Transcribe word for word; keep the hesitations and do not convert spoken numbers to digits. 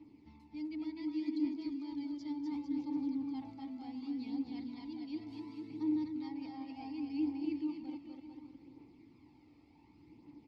yang dimana dia juga berencana untuk menukarkan bayinya karena ingin anak dari ayah ini hidup